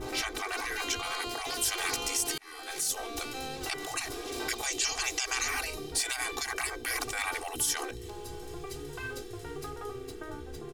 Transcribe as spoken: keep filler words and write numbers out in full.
Giacomo era una giovane produzione artistica del Sud, eppure a quei giovani temerari si deve ancora gran parte della rivoluzione.